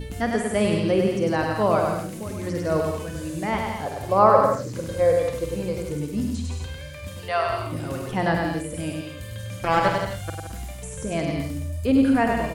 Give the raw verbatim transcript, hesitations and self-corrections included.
Not the same Lady Delacour four years ago when we met at Florence was compared to Venus de Medici. No, no, it cannot be the same. Product, standing, incredible.